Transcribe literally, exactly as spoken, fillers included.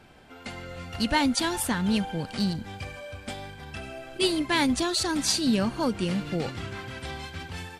一半浇洒灭火液，另一半浇上汽油后点火，